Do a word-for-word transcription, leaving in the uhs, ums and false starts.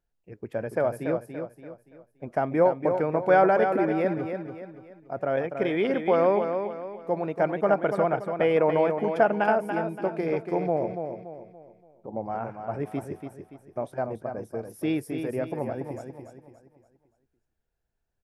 escuchar ese vacío. En cambio, porque uno puede hablar escribiendo. A través de escribir puedo comunicarme con las personas, pero no escuchar nada siento que es como, como más, más difícil. No sé, a mi parecer. Sí, sí, sería como más difícil.